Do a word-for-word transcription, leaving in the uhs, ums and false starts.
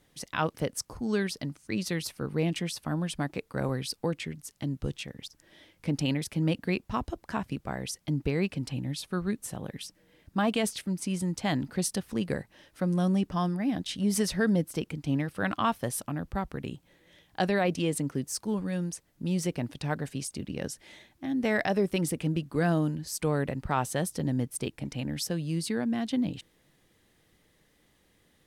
outfits coolers and freezers for ranchers, farmers market growers, orchards, and butchers. Containers can make great pop-up coffee bars and berry containers for root cellars. My guest from Season ten, Krista Flieger from Lonely Palm Ranch, uses her Midstate container for an office on her property. Other ideas include schoolrooms, music and photography studios, and there are other things that can be grown, stored, and processed in a Midstate container, so use your imagination.